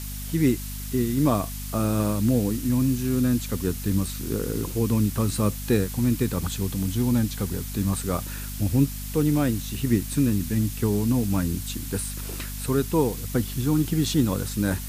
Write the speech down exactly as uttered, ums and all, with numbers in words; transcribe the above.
日々、えー、今あもうよんじゅうねん近くやっています、えー、報道に携わってコメンテーターの仕事もじゅうごねん近くやっていますが、もう本当に毎日日々常に勉強の毎日です。それとやっぱり非常に厳しいのはですね、